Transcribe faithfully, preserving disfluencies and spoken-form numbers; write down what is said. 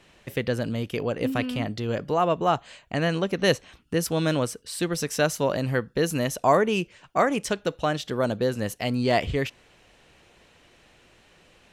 if it doesn't make it? What if mm-hmm. I can't do it? Blah, blah, blah. And then look at this. This woman was super successful in her business, already already took the plunge to run a business, and yet here she